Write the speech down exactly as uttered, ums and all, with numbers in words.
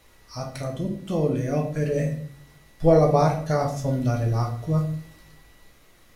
Ha tradotto le opere "Può la barca affondare l'acqua?